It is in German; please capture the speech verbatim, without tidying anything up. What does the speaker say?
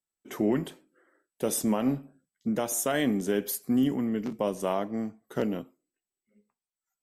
betont, dass man das Sein selbst nie unmittelbar sagen könne.